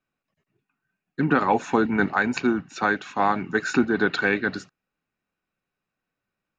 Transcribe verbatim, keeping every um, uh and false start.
Im darauffolgenden Einzelzeitfahren wechselte der Träger des